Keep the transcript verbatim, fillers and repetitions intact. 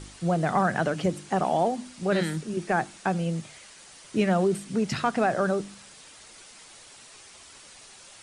when there aren't other kids at all? What mm. if you've got, I mean, you know, we we talk about, or